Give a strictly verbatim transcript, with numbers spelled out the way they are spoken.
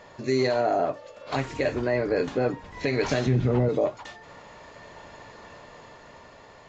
the uh, I forget the name of it, the thing that turns you into a robot.